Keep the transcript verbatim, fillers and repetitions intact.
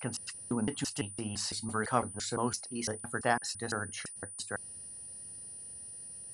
constituencies recover the most easily for that district.